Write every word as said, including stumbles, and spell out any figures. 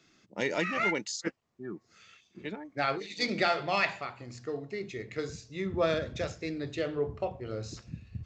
I, I never went to school with you, did I? No, you didn't go to my fucking school, did you? Because you were just in the general populace